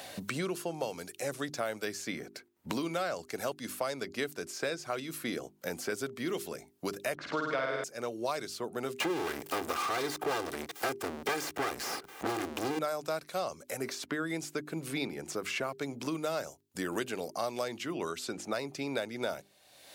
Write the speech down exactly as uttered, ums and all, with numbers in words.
Beautiful moment every time they see it. Blue Nile can help you find the gift that says how you feel and says it beautifully, with expert guidance and a wide assortment of jewelry of the highest quality at the best price. Go to Blue Nile dot com and experience the convenience of shopping Blue Nile, the original online jeweler since nineteen ninety-nine.